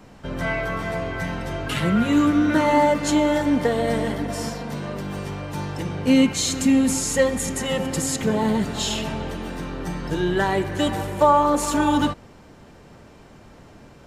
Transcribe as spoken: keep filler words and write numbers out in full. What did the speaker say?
Can you imagine that? An itch too sensitive to scratch, the light that falls through the